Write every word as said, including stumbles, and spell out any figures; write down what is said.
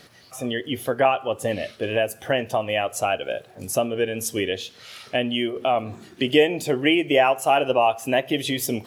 and you're, you forgot what's in it, but it has print on the outside of it, and some of it in Swedish. And you um, begin to read the outside of the box, and that gives you some